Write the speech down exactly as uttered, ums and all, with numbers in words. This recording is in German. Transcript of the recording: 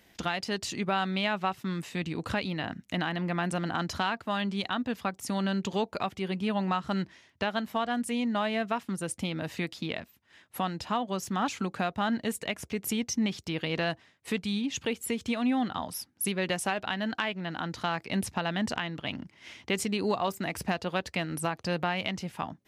Streitet über mehr Waffen für die Ukraine. In einem gemeinsamen Antrag wollen die Ampelfraktionen Druck auf die Regierung machen. Darin fordern sie neue Waffensysteme für Kiew. Von Taurus-Marschflugkörpern ist explizit nicht die Rede. Für die spricht sich die Union aus. Sie will deshalb einen eigenen Antrag ins Parlament einbringen. Der C D U-Außenexperte Röttgen sagte bei N T V.